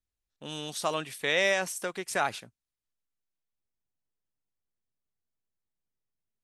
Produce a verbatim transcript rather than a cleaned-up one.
Um salão de festa, o que que você acha?